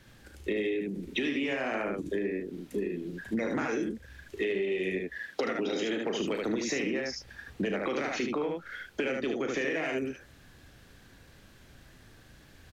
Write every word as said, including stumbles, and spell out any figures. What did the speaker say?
eh, yo diría, eh, eh, normal, eh, con acusaciones, por supuesto, muy serias de narcotráfico, pero ante un juez federal